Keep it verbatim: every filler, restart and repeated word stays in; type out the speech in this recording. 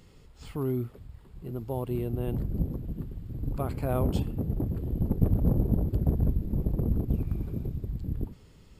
through in the body and then back out.